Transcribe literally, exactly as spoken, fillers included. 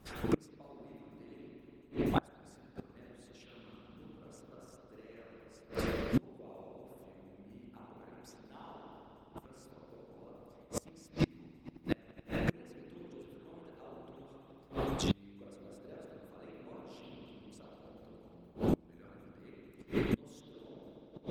O principal livro dele, mais conhecido pelo menos, se chama Lutas das Trevas, no qual o filme Apocalipse Now, do Francis Ford Coppola, se inspirou. Né? O grande escritor Joseph Conrad, autor de Coração das Trevas, como eu falei, Morte, que nos aponta como o melhor livro dele, ele mostrou